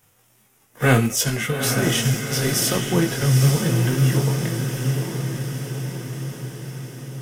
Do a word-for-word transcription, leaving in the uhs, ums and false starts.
Grand Central Station is a subway terminal in New York.